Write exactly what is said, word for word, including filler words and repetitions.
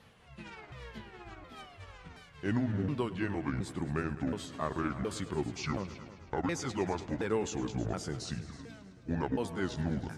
En un mundo lleno de instrumentos, arreglos y producción, a veces lo más poderoso es lo más sencillo. Una voz desnuda,